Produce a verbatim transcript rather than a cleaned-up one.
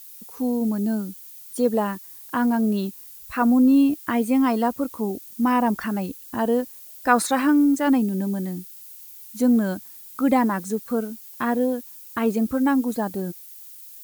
दुखु मोनो जेब्ला आं आंनि फामुनि आइजें आइलाफोरखौ माराम खानाय आरो गावस्राहां जानाय नुनो मोनो। जोंनो गोदान आगजुफोर आरो आइजेंफोर नांगौ जादों।